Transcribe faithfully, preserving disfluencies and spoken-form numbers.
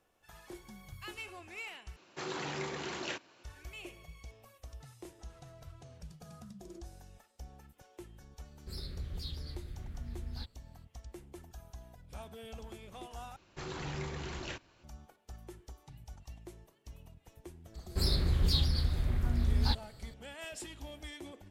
Amigo mío. Mi. Cabelo enrolar. Que mexe comigo.